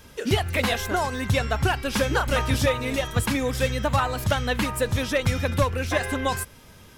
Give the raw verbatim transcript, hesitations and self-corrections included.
Нет, конечно, но он легенда, протеже. На протяжении лет восьми уже не давал остановиться движению. Как добрый жест он мог